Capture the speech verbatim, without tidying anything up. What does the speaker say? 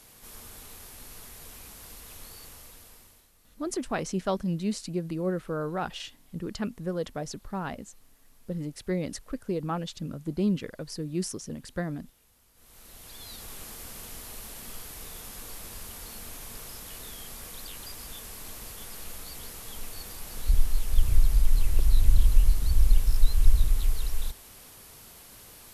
Once or twice he felt induced to give the order for a rush, and to attempt the village by surprise, but his experience quickly admonished him of the danger of so useless an experiment.